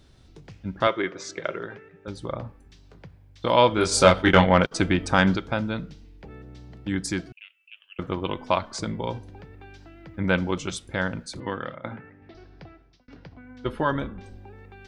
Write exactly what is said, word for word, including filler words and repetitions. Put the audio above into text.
and probably the scatter as well. So all of this stuff, we don't want it to be time dependent. You would see get rid of the little clock symbol, and then we'll just parent or uh, deform it.